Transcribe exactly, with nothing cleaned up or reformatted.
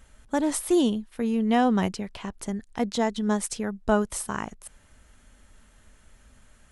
Let us see, for you know, my dear captain, a judge must hear both sides.